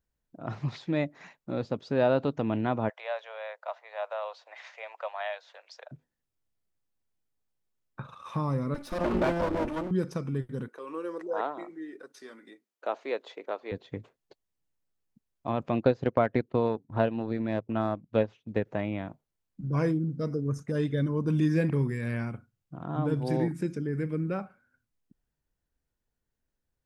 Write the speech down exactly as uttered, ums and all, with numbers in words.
अ, उसमें अ, सबसे ज़्यादा तो तमन्ना भाटिया जो है काफ़ी ज़्यादा उसने फेम कमाया है उस फ़िल्म से। हाँ यार, अच्छा रोल है और रोल भी अच्छा प्ले कर रखा है उन्होंने, मतलब हाँ, एक्टिंग भी अच्छी है उनकी। काफ़ी अच्छी, काफ़ी अच्छी। और पंकज त्रिपाठी तो हर मूवी में अपना बेस्ट देता ही है। भाई उनका तो बस क्या ही कहना, वो तो लीजेंड हो गया है यार। हाँ, वेब वो सीरीज से चले थे बंदा।